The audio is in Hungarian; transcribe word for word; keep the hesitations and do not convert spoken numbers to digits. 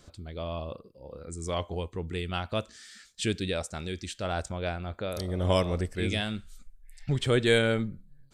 meg a, ez az alkohol problémákat. Sőt, ugye aztán nőt is talált magának. A, igen, a harmadik rész. Igen. Úgyhogy